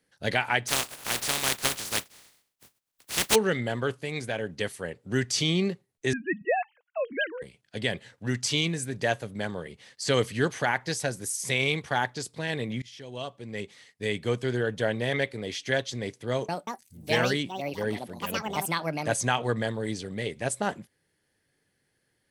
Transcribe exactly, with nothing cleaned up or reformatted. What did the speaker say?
Like I, I tell I tell my coaches, like, people remember things that are different. Routine is the death of memory. Again, routine is the death of memory. So if your practice has the same practice plan and you show up and they they go through their dynamic and they stretch and they throw, oh, oh, very, very, very forgettable. That's not where memories, That's not where memories are made. That's not